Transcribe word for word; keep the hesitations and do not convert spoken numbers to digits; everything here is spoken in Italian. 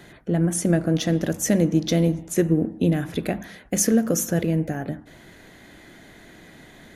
La massima concentrazione di geni di zebù in Africa è sulla costa orientale.